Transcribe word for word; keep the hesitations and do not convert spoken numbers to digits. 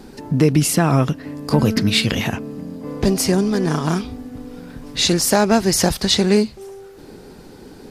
דבי סער קוראת משיריה. פנסיון מנרה של סבא וסבתא שלי